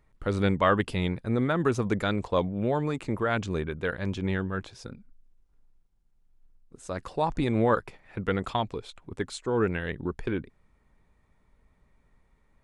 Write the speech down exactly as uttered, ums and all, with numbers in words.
President Barbicane and the members of the gun club warmly congratulated their engineer Murchison. The Cyclopean work had been accomplished with extraordinary rapidity.